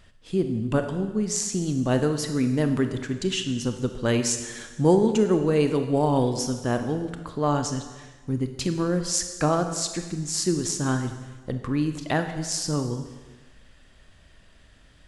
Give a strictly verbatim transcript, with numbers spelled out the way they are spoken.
hidden but always seen by those who remembered the traditions of the place, mouldered away the walls of that old closet where the timorous, God-stricken suicide had breathed out his soul.